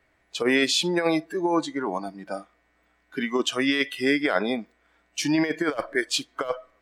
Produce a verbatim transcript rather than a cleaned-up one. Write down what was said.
저희의 심령이 뜨거워지기를 원합니다. 그리고 저희의 계획이 아닌 주님의 뜻 앞에 즉각